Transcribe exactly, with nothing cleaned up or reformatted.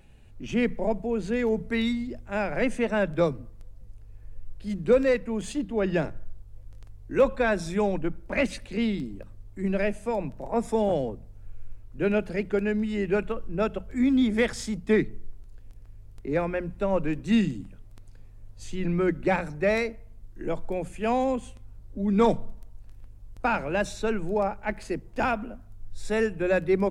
j'ai proposé au pays un référendum qui donnait aux citoyens l'occasion de prescrire une réforme profonde de notre économie et de notre université, et en même temps de dire s'ils me gardaient leur confiance ou non, par la seule voie acceptable, celle de la démocratie.